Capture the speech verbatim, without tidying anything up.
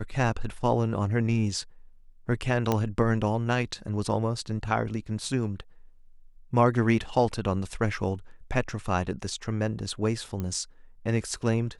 Her cap had fallen on her knees. Her candle had burned all night and was almost entirely consumed. Marguerite halted on the threshold, petrified at this tremendous wastefulness, and exclaimed,